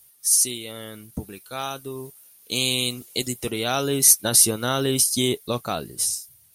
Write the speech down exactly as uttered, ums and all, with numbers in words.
Se han publicado en editoriales nacionales y locales.